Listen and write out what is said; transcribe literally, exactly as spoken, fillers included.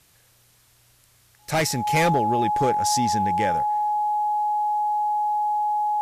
Tyson Campbell really put a season together.